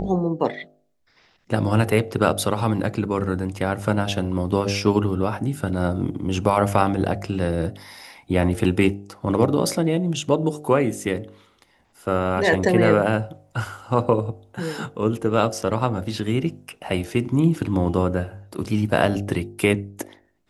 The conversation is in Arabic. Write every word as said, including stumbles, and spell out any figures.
من بره. لا، ما هو انا تعبت بقى بصراحة من اكل بره ده. انتي عارفة انا عشان موضوع الشغل ولوحدي، فانا مش بعرف اعمل اكل آه، يعني في البيت. وانا برضو اصلا يعني مش بطبخ كويس يعني. لا فعشان كده تمام. بقى مم. قلت بقى بصراحة ما فيش غيرك هيفيدني في الموضوع ده، تقولي لي بقى التريكات